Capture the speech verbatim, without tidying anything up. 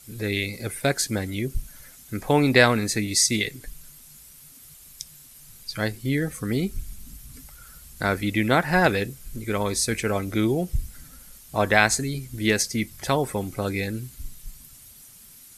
the effects menu and pulling down until you see it. It's right here for me. Now if you do not have it, you could always search it on Google. Audacity V S T telephone plugin.